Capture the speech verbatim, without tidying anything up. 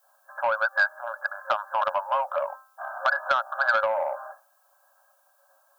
The toilet there seems to be some sort of a logo, but it's not clear at all.